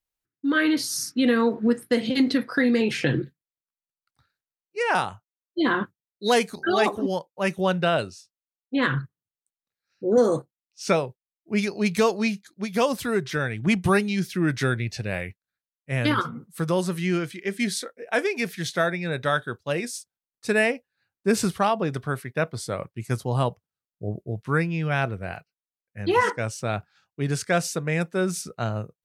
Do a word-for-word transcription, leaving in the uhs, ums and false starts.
minus, you know, with the hint of cremation. Yeah. Yeah. Like, oh. like, like one does. Yeah. Ugh. So we, we go, we, we go through a journey. We bring you through a journey today. And yeah. for those of you, if you, if you, I think if you're starting in a darker place today, this is probably the perfect episode because we'll help, we'll, we'll bring you out of that and yeah. discuss, uh, we discussed Samantha's, uh,